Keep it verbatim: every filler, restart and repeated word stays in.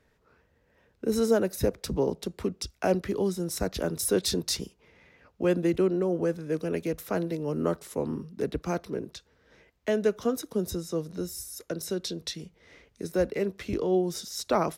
This is unacceptable to put N P Os in such uncertainty when they don't know whether they're going to get funding or not from the department. And the consequences of this uncertainty is that N P O staff